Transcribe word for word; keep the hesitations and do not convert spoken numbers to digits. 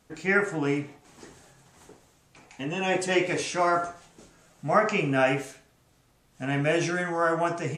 carefully, and then I take a sharp marking knife and I measure in where I want the